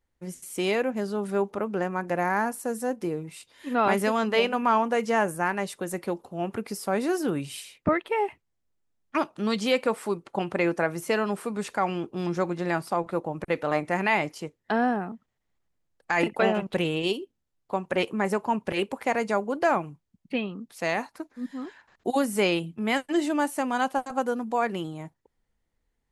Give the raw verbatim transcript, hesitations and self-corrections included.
travesseiro, resolveu o problema, graças a Deus. Mas Nossa, eu que andei bom. numa onda de azar nas coisas que eu compro, que só Jesus. Por quê? Ah, No dia que eu fui, comprei o travesseiro, eu não fui buscar um, um jogo de lençol que eu comprei pela internet. Ah, Aí você foi onde? comprei, comprei, mas eu comprei porque era de algodão, Sim. certo? Uhum. Usei. Menos de uma semana tava dando bolinha.